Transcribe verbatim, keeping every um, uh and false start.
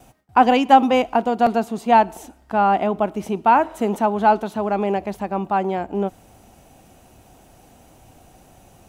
Agrair també a tots els associats que heu participat. Sense vosaltres segurament aquesta campanya no...